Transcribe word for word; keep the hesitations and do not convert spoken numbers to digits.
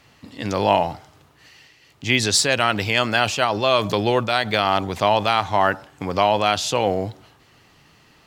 in the law. Jesus said unto him, Thou shalt love the Lord thy God with all thy heart and with all thy soul